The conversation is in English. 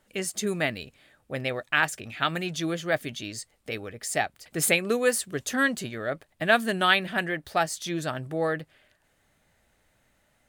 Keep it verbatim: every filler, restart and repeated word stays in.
is too many when they were asking how many Jewish refugees they would accept. The Saint Louis returned to Europe, and of the nine hundred plus Jews on board,